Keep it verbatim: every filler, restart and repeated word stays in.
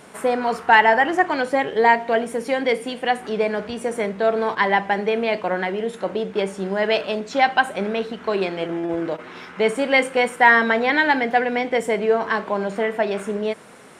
Hacemos para darles a conocer la actualización de cifras y de noticias en torno a la pandemia de coronavirus COVID diecinueve en Chiapas, en México y en el mundo. Decirles que esta mañana lamentablemente se dio a conocer el fallecimiento